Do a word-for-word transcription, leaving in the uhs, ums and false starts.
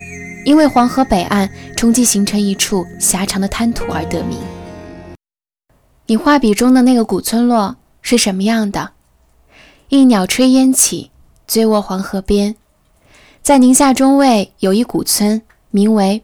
因为黄河北岸冲击形成一处狭长的滩涂而得名。你画笔中的那个古村落是什么样的？一鸟炊烟起，醉卧黄河边。在宁夏中卫有一古村，名为